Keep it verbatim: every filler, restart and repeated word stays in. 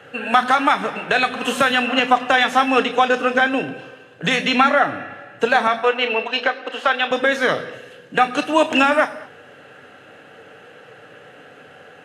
Mahkamah dalam keputusan yang mempunyai fakta yang sama di Kuala Terengganu, di, di Marang, telah apa ni memberikan keputusan yang berbeza. Dan ketua pengarah